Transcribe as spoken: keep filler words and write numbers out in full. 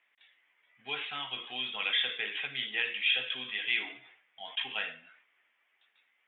Boissin repose dans la chapelle familiale du château des Réaux, en Touraine.